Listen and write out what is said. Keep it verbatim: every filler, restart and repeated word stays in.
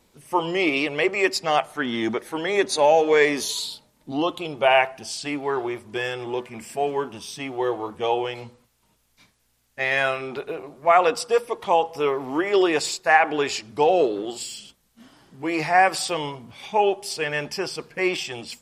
for me, and maybe it's not for you, but for me it's always looking back to see where we've been, looking forward to see where we're going. And while it's difficult to really establish goals, we have some hopes and anticipations